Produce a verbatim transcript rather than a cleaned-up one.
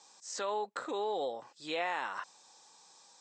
So cool, yeah.